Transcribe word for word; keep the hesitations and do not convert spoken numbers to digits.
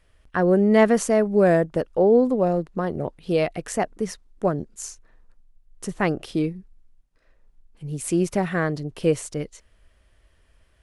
I will never say a word that all the world might not hear, except this once, to thank you." And he seized her hand and kissed it.